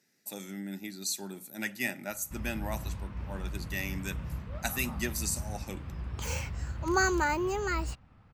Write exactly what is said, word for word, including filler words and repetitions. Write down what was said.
of him, and he's just sort of, and again, that's the Ben Roethlisberger part of his game that I think gives us all hope.